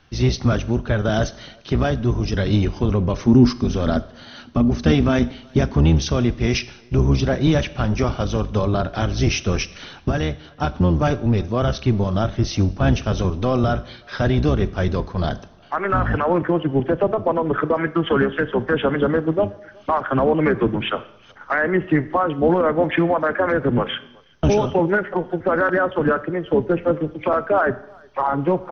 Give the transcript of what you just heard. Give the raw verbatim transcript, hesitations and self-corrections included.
زیست مجبور کرده است که وی دو حجره‌ای خود را به فروش گذارد. با گفته وی یک و نیم سال پیش دو حجره‌ایش پنجاه هزار دلار ارزش داشت، ولی اکنون وی امیدوار است که با نرخ سی و پنج هزار دلار خریدار پیدا کند. همین نرخ نوان که گفته تا با نام خدمت دو سال یا سه سال پیش همینجا می‌بودم، نرخ نوان می‌دادم شد. همین سی و پنج بالا یکم چی اومد نکم می‌دادمش. خب خب نفت خب ساگر یا سال یا کنیم سال پیش مثل خب شاید پنجاه